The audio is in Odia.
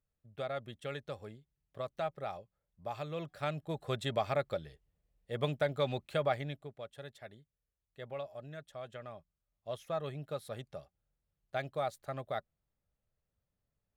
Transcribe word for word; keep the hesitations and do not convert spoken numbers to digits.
ଦ୍ୱାରା ବିଚଳିତ ହୋଇ ପ୍ରତାପ ରାଓ ବାହଲୋଲ୍ ଖାନ୍‌ଙ୍କୁ ଖୋଜି ବାହାର କଲେ ଏବଂ ତାଙ୍କ ମୁଖ୍ୟ ବାହିନୀକୁ ପଛରେ ଛାଡ଼ି କେବଳ ଅନ୍ୟ ଛଅ ଜଣ ଅଶ୍ୱାରୋହୀଙ୍କ ସହିତ ତାଙ୍କ ଆସ୍ଥାନକୁ ଆକ୍ରମଣ କଲେ ।